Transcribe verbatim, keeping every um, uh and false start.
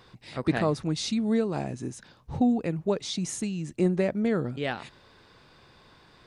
Okay. Because when she realizes who and what she sees in that mirror, yeah.